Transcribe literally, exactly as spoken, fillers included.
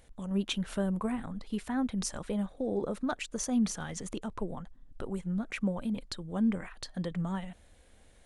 On reaching firm ground, he found himself in a hall of much the same size as the upper one, but with much more in it to wonder at and admire.